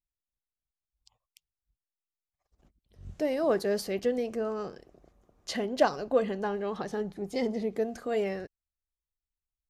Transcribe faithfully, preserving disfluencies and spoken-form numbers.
对，因为我觉得随着那个成长的过程当中，好像逐渐就是跟拖延